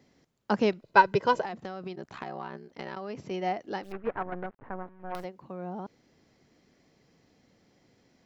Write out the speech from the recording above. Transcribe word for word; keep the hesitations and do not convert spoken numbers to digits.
Okay, but because I've never been to Taiwan and I always say that like maybe I will love Taiwan more than Korea.